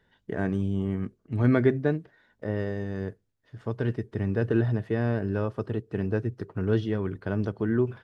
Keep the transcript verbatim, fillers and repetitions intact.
يعني مهمة جدا. آه، في فترة الترندات اللي احنا فيها، اللي هو فترة ترندات التكنولوجيا والكلام ده كله.